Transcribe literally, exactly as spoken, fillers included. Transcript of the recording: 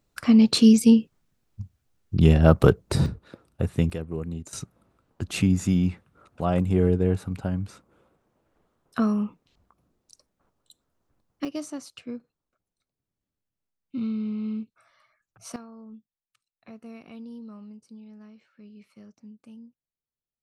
Kind of cheesy. Yeah, but I think everyone needs a cheesy line here or there sometimes. Oh, I guess that's true. Mm, so, are there any moments in your life where you failed something?